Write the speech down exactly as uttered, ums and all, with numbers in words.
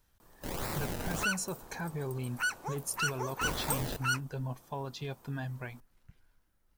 The presence of caveolin leads to a local change in the morphology of the membrane.